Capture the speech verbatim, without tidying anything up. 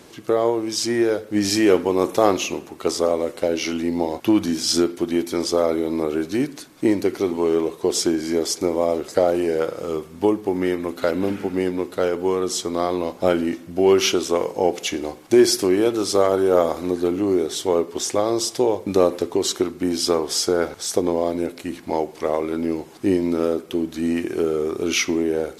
Priprava vizije. Vizija bo natančno pokazala, kaj želimo tudi z podjetjem Zarjo narediti in takrat bojo lahko se izjasnevali, kaj je bolj pomembno, kaj je manj pomembno, kaj je bolj racionalno ali boljše za občino. Dejstvo je, da Zarja nadaljuje svoje poslanstvo, da tako skrbi za vse stanovanja, ki jih ima v upravljanju in tudi rešuje